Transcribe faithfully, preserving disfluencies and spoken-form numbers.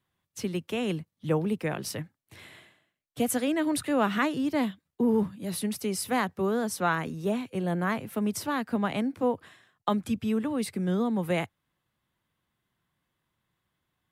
til legal lovliggørelse. Katarina, hun skriver, hej Ida. Uh, jeg synes, det er svært både at svare ja eller nej, for mit svar kommer an på, om de biologiske mødre må være